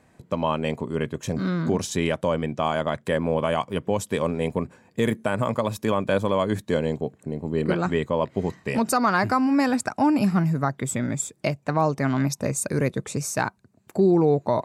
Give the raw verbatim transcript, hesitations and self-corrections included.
ottamaan niin kuin yrityksen mm. kurssia ja toimintaa ja kaikkea muuta. Ja, ja Posti on niin kuin erittäin hankalassa tilanteessa oleva yhtiö, niin kuin, niin kuin viime Kyllä. viikolla puhuttiin. Mutta saman aikaan mun mielestä on ihan hyvä kysymys, että valtionomisteissa yrityksissä kuuluuko